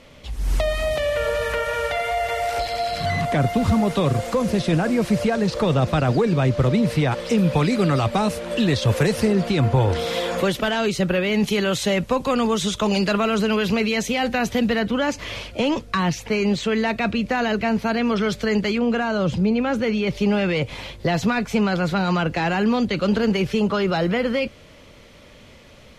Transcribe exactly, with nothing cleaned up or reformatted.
Cartuja Motor, concesionario oficial Skoda para Huelva y provincia en Polígono La Paz, les ofrece el tiempo. Pues para hoy se prevén cielos eh, poco nubosos con intervalos de nubes medias y altas, temperaturas en ascenso. En la capital alcanzaremos los treinta y un grados, mínimas de diecinueve. Las máximas las van a marcar Almonte con treinta y cinco y Valverde